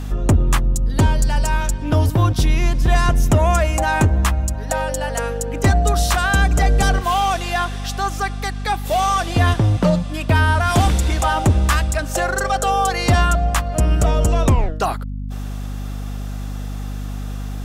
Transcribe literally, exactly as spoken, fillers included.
Ля-ля-ля, ну звучит же отстойно. Ля-ля-ля, где душа, где гармония? Что за какофония? Тут не караоке вам, а консерватория. Так.